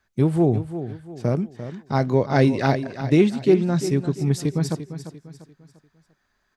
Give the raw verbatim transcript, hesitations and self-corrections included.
Eu vou, eu vou, eu vou sabe? sabe? Agora, aí, aí, desde que ele nasceu, que eu comecei com essa